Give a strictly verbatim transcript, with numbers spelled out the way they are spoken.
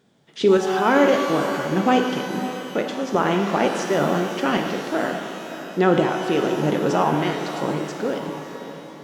She was hard at work on the white kitten, which was lying quite still and trying to purr, no doubt feeling that it was all meant for its good.